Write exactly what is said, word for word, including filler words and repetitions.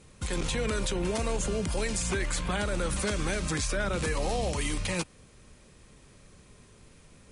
can tune into one oh four point six Planet F M every Saturday, or you can